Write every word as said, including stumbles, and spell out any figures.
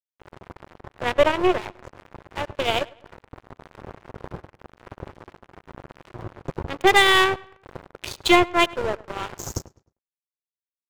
Rub it on your left. Okay. And ta-da! It's just like lip gloss.